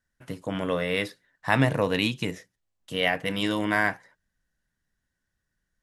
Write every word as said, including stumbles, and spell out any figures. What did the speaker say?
como lo es James Rodríguez, que ha tenido una